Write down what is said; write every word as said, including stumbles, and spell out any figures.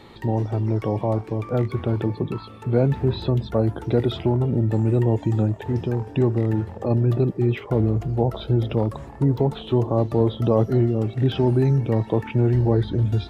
small hamlet of Harper, as the title suggests. When his son Spike gets stolen in the middle of the night, Peter Dewberry, a middle-aged father, walks his dog. He walks through Harper's dark areas, disobeying the cautionary voice in his